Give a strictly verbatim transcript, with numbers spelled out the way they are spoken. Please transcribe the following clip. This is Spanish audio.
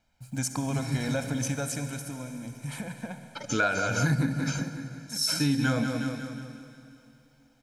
descubro que la felicidad siempre estuvo en mí. Claro. Sí, no.